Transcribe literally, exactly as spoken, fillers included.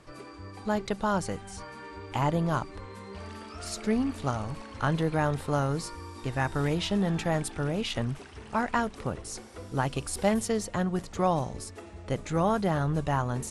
like deposits, adding up, stream flow, underground flows, evaporation and transpiration are outputs, like expenses and withdrawals, that draw down the balance